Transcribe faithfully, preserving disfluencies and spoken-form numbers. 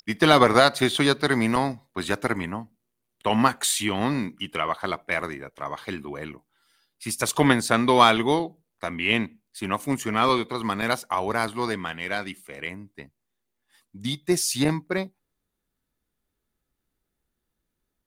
Dite la verdad, si eso ya terminó, pues ya terminó. Toma acción y trabaja la pérdida, trabaja el duelo. Si estás comenzando algo, también. Si no ha funcionado de otras maneras, ahora hazlo de manera diferente. Dite siempre